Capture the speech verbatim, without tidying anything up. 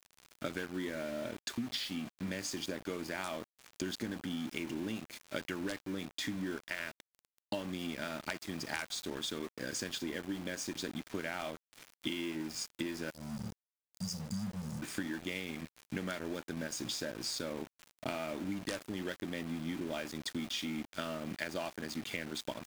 of every uh, tweet sheet message that goes out, there's going to be a link, a direct link to your app on the uh, iTunes App Store. So essentially, every message that you put out is is a for your game, no matter what the message says. So uh, we definitely recommend you utilizing TweetSheet um, as often as you can responsibly.